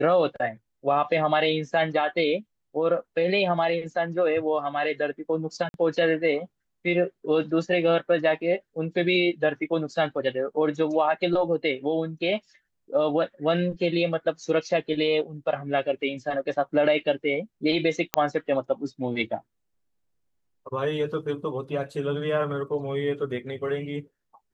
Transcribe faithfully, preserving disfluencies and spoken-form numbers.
ग्रह होता है, वहां पे हमारे इंसान जाते हैं और पहले ही हमारे इंसान जो है वो हमारे धरती को नुकसान पहुंचा देते हैं। फिर वो दूसरे ग्रह पर जाके उन पे भी धरती को नुकसान पहुंचाते हैं, और जो वहाँ के लोग होते हैं वो उनके अ, व- वन के लिए मतलब सुरक्षा के लिए उन पर हमला करते हैं, इंसानों के साथ लड़ाई करते हैं। यही बेसिक कॉन्सेप्ट है मतलब उस मूवी का। भाई ये तो फिर तो बहुत ही अच्छी लग रही है यार मेरे को मूवी, ये तो देखनी पड़ेगी।